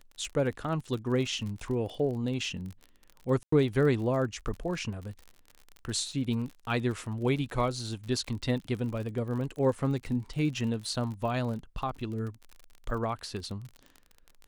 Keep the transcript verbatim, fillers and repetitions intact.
spread a conflagration through a whole nation, or through a very large proportion of it, proceeding either from weighty causes of discontent given by the government or from the contagion of some violent popular paroxysm,